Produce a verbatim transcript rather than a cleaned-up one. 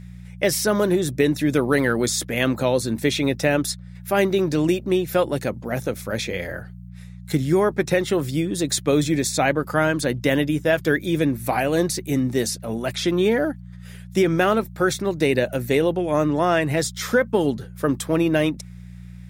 As someone who's been through the ringer with spam calls and phishing attempts, finding Delete Me felt like a breath of fresh air. Could your potential views expose you to cybercrimes, identity theft, or even violence in this election year? The amount of personal data available online has tripled from twenty nineteen.